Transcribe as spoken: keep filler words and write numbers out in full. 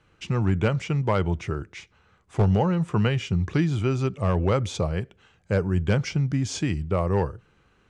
Redemption Bible Church. For more information, please visit our website at redemption b c dot org.